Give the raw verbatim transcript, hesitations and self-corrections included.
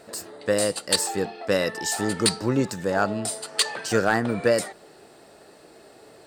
Bad, es wird bad. Ich will gebullied werden. Die Reime bad.